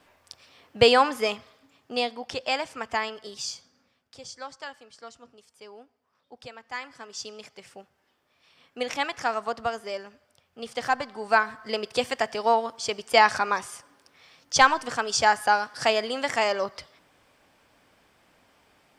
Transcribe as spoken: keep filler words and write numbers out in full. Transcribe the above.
ביום זה נהרגו כ-אלף מאתיים איש, כ-שלושת אלפים ושלוש מאות נפצעו וכ-מאתיים וחמישים נחטפו. מלחמת חרבות ברזל נפתחה בתגובה למתקפת הטרור שביצע החמאס. תשע מאות וחמישה עשר חיילים וחיילות